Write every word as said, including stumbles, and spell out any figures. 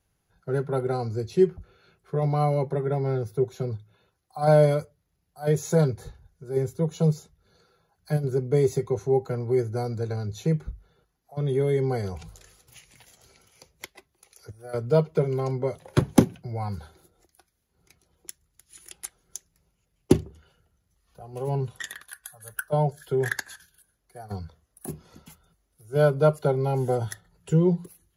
reprogram the chip from our programming instruction. I, I sent the instructions and the basic of working with Dandelion chip on your email. The adapter number one. Tamron adapter to Canon. The adapter number two